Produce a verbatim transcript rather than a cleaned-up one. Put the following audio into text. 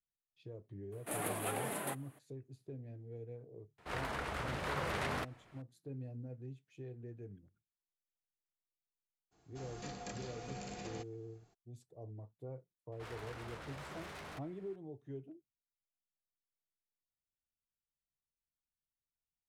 şey yapıyor ya. Almak istemeyen böyle çıkmak istemeyenler de hiçbir şey elde edemiyor. Birazcık, birazcık e, risk almakta fayda var. Peki sen hangi bölüm okuyordun?